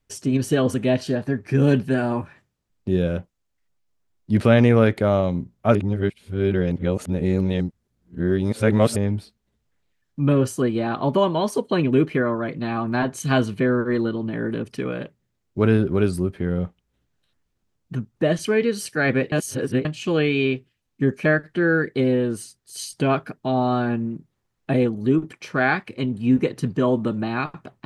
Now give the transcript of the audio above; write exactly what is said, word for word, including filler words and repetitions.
Steam sales will get you. They're good though. Yeah. You play any like um other Universe or anything else in the Alien or you like most games? Mostly, yeah. Although I'm also playing Loop Hero right now, and that has very little narrative to it. What is what is Loop Hero? The best way to describe it is essentially your character is stuck on a loop track, and you get to build the map